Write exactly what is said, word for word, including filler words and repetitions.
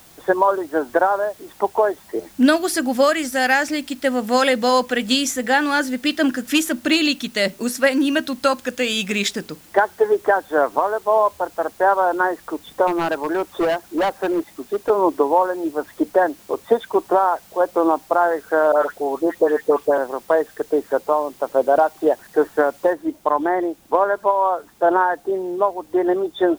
се моли за здраве и спокойствие. Много се говори за разликите във волейбола преди и сега, но аз ви питам какви са приликите, освен името, топката и игрището. Как да ви кажа, волейбола претърпява една изключителна революция и аз съм изключително доволен и възхитен от всичко това, което направиха ръководителите от Европейската и Световната федерация с тези промени. Волейбола стана един много динамичен